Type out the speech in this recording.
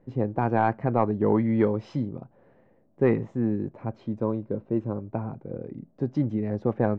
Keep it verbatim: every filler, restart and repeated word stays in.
之前大家看到的鱿鱼游戏嘛，这也是它其中一个非常大的，就近几年来说非常